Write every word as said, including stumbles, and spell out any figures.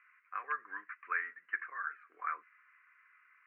Our group played guitars while